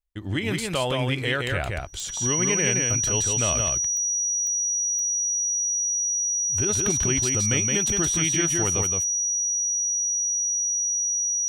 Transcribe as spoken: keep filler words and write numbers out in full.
Reinstalling, Reinstalling the air, air cap, cap, screwing, screwing it in, in until, until snug. snug. This, this completes, completes the maintenance, the maintenance procedure, procedure for the